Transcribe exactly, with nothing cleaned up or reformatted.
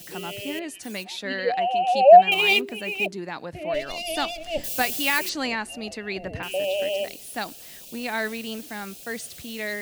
come up here is to make sure I can keep them in line, because I can do that with four-year-olds. So, but he actually asked me to read the passage for today. So we are reading from First Peter